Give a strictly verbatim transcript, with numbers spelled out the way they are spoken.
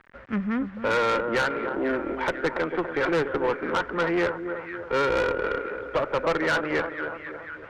آه يعني حتى كان صفي عليها سبوات المحكمة هي آه تعتبر يعني